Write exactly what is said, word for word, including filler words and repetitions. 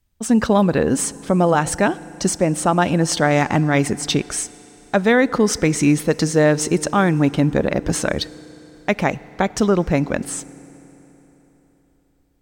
thousand kilometres from Alaska to spend summer in Australia and raise its chicks. A very cool species that deserves its own Weekend Birder episode. Okay, back to little penguins.